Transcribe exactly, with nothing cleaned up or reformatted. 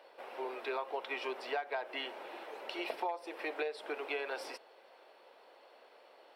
pour nous te rencontrer aujourd'hui à garder qui force et faiblesse que nous gagnons dans le système.